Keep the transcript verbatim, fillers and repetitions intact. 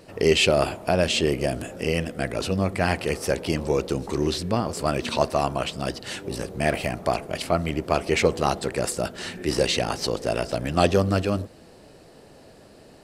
És a feleségem, én, meg az unokák egyszer kint voltunk Ruszba, ott van egy hatalmas nagy, úgynevezett Merhen Park, vagy Family Park, és ott láttuk ezt a vizes játszóteret, ami nagyon-nagyon